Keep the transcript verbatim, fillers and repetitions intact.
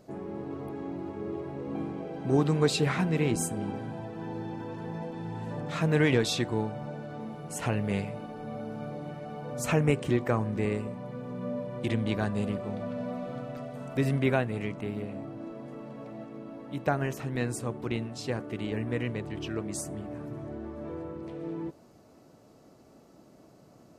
모든 것이 하늘에 있습니다. 하늘을 여시고 삶의 삶의 길 가운데 이른 비가 내리고 늦은 비가 내릴 때에 이 땅을 살면서 뿌린 씨앗들이 열매를 맺을 줄로 믿습니다.